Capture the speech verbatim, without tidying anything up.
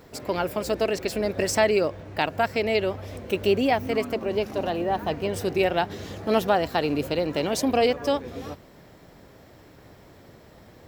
Con Alfonso Torres, que es un empresario cartagenero que quería hacer este proyecto realidad aquí en su tierra, no nos va a dejar indiferente, ¿no? Es un proyecto